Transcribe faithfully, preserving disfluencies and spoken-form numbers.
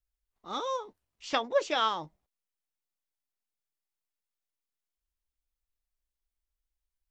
啊，想不想？